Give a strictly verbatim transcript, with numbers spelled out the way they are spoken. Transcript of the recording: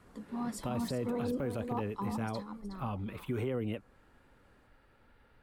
The boss but I said, I suppose I could edit this out. Um, if you're hearing it